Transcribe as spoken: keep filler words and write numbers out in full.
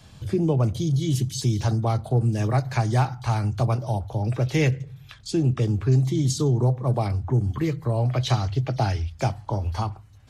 ขึ้นเมื่อวันที่ยี่สิบสี่ธันวาคมในรัฐคายะทางตะวันออกของประเทศซึ่งเป็นพื้นที่สู้รบระหว่างกลุ่มเรียกร้องประชาธิปไตยกับกองทัพ